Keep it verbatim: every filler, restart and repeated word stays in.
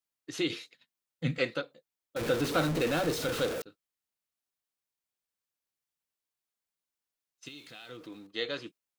Sí, en ento entonces para entrenar es perfecto. Sí, claro, tú llegas y